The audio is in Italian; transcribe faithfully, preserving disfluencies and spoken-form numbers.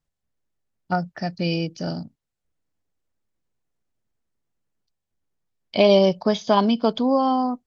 Ho capito. E questo amico tuo